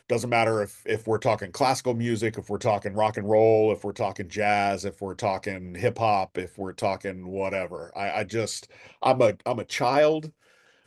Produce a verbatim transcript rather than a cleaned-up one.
Doesn't matter if if we're talking classical music, if we're talking rock and roll, if we're talking jazz, if we're talking hip hop, if we're talking whatever. I, I just I'm a I'm a child